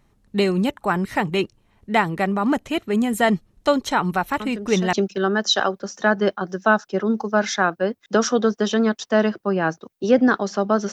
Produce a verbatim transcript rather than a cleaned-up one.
đều nhất quán khẳng định Đảng gắn bó mật thiết với nhân dân, tôn trọng và phát huy quyền làm. kilometrze autostrady A dwa w kierunku Warszawy doszło do zderzenia czterech pojazdów. Jedna osoba